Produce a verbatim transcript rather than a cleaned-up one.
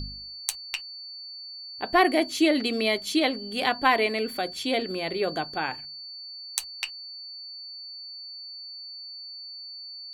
apar gachiel di mia achiel gi apar en eluf achiel mia ariyo gapar.